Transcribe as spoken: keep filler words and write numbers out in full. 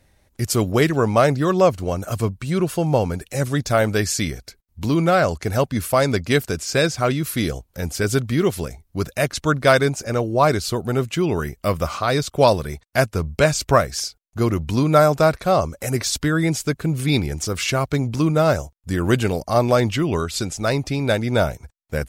It's a way to remind your loved one of a beautiful moment every time they see it. Blue Nile can help you find the gift that says how you feel and says it beautifully, with expert guidance and a wide assortment of jewelry of the highest quality at the best price. Go to Blue Nile dot com and experience the convenience of shopping Blue Nile, the original online jeweler since nineteen ninety-nine. That's